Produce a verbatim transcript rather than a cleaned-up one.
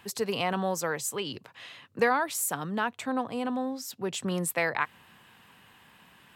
most of the animals are asleep. There are some nocturnal animals, which means they're